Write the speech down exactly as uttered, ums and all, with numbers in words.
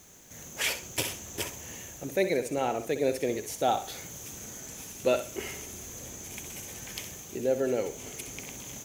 I'm thinking it's not. I'm thinking it's going to get stopped. But you never know.